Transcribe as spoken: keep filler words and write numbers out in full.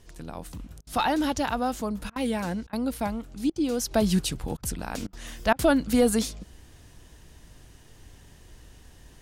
gelaufen. Vor allem hat er aber vor ein paar Jahren angefangen, Videos bei YouTube hochzuladen. Davon, wie er sich